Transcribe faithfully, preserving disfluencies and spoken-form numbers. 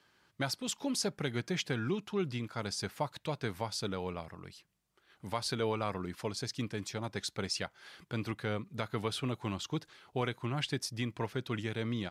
Mi-a spus cum se pregătește lutul din care se fac toate vasele olarului. Vasele olarului, folosesc intenționat expresia, pentru că, dacă vă sună cunoscut, o recunoașteți din profetul Ieremia,